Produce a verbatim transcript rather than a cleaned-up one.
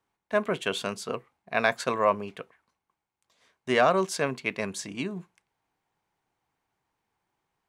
temperature sensor, and accelerometer. The R L seventy-eight M C U